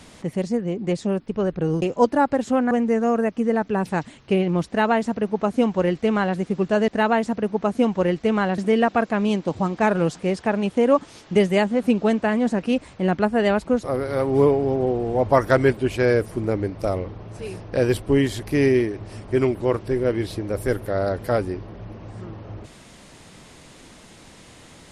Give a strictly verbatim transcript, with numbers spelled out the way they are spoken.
abastecerse de, de ese tipo de productos. Eh, otra persona, vendedor de aquí de la plaza, que mostraba esa preocupación por el tema, las dificultades, traba esa preocupación por el tema las del aparcamiento, Juan Carlos, que es carnicero desde hace cincuenta años aquí en la plaza de Abascos. O, o aparcamento xa é fundamental. Sí. E despois que, que non corten a Virxen da Cerca, a calle.